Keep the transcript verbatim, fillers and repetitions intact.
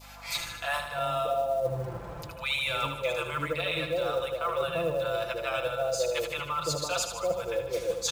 And uh, we, uh, we do them every day at uh, Lake Cumberland and uh, have had a significant amount of success with it. So